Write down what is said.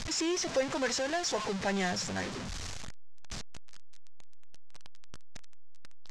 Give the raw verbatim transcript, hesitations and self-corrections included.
Sí, se pueden comer solas o acompañadas con algo.